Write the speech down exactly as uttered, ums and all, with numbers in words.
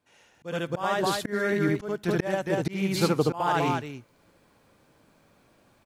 But if by the Spirit you put to death the deeds of the body,